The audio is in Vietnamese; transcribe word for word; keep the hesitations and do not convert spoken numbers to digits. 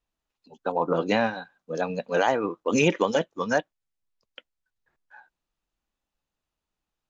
một trong một lượt nha. mười lăm mười lái vẫn ít vẫn ít vẫn ít